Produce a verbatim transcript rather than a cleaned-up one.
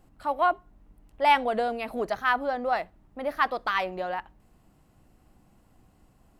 เขาก็แรงกว่าเดิมไงขู่จะฆ่าเพื่อนด้วยไม่ได้ฆ่าตัวตายอย่างเดียวแล้ว